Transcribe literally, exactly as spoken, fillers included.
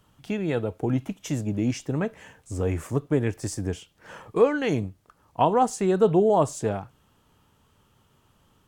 fikir ya da politik çizgi değiştirmek zayıflık belirtisidir. Örneğin Avrasya ya da Doğu Asya